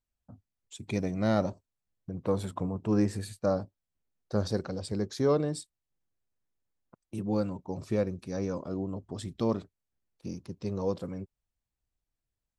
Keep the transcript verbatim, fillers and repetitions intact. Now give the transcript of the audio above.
si queda en nada. Entonces, como tú dices, está, está cerca las elecciones y bueno, confiar en que haya algún opositor que, que tenga otra mentalidad.